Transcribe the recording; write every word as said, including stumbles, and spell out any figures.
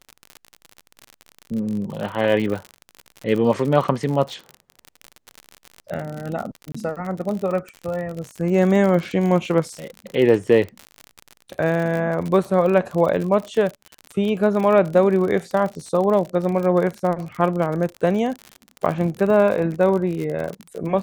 امم حاجة غريبة. هيبقى المفروض مية وخمسين ماتش. آه لا بصراحة انت كنت قريب شوية، بس هي مية وعشرين ماتش بس. ايه ده ازاي؟ آه بص هقول لك، هو الماتش في كذا مرة الدوري وقف ساعة الثورة، وكذا مرة وقف ساعة الحرب العالمية التانية، فعشان كده الدوري آه، في مصر